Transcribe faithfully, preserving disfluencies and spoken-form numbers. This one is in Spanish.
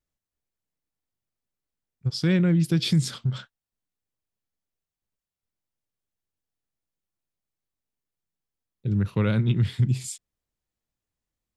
No sé, no he visto Chainsaw Man. El mejor anime, dice.